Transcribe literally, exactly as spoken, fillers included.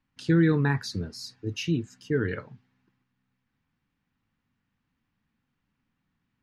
Curio Maximus, the chief curio.